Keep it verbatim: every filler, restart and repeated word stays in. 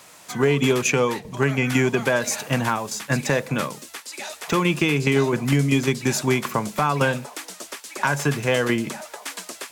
radio show bringing you the best in house and techno. Tony K here with new music this week from Fallon, Acid Harry,